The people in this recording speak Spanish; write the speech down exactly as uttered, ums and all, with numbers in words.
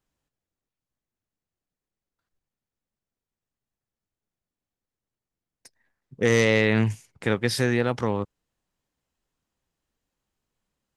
Eh, Creo que ese día la probé.